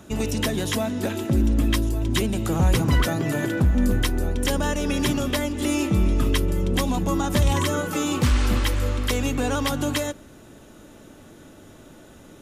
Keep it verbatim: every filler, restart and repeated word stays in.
With it, I swagger. Jenny car, I'm a tanga. Somebody me need no Bentley. Mama, put my face selfie. Baby, but I'm out to get.